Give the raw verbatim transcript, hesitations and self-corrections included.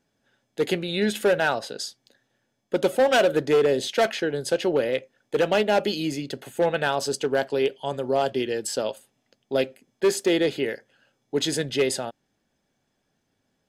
that can be used for analysis. But the format of the data is structured in such a way that it might not be easy to perform analysis directly on the raw data itself, like this data here, which is in JSON.